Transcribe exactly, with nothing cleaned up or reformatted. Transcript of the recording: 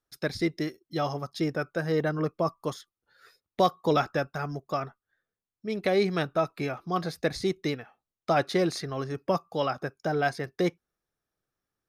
Manchester City jauhovat siitä, että heidän oli pakkos, pakko lähteä tähän mukaan. Minkä ihmeen takia Manchester Cityn tai Chelsean olisi pakko lähteä tällaiseen tekemään?